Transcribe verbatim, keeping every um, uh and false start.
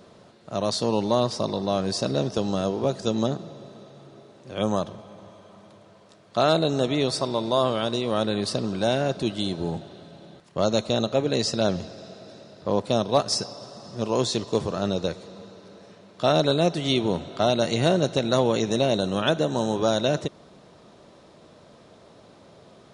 رسول الله صلى الله عليه وسلم ثم أبو بكر ثم عمر. قال النبي صلى الله عليه وعلى وسلم لا تجيبوا، وهذا كان قبل إسلامه فهو كان رأس من رؤوس الكفر آنذاك. قال لا تجيبوه، قال إهانة له وإذلالا وعدم مبالاة